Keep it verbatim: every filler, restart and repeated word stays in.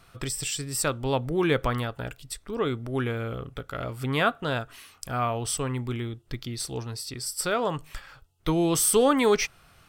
триста шестьдесят была более понятная архитектура и более такая внятная, а у Sony были такие сложности с целым, то Sony очень